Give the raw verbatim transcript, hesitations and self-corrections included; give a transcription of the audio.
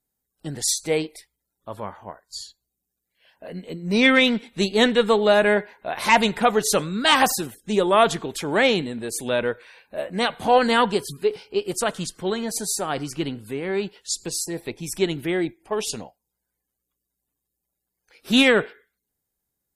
in the state of our hearts. Uh, nearing the end of the letter, uh, having covered some massive theological terrain in this letter, uh, now Paul now gets, it's like he's pulling us aside. He's getting very specific. He's getting very personal. Here,